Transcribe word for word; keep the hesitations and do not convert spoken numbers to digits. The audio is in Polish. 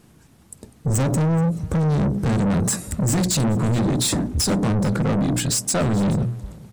Zatem, panie Pernat, zechcie mi powiedzieć, co pan tak robi przez cały dzień?